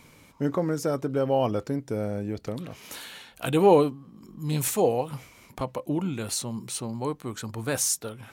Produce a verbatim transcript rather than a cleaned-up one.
Hur kommer det sig att det blev Valet och inte Djursholm då? Ja, det var min far, pappa Olle, som, som var uppvuxen på Väster.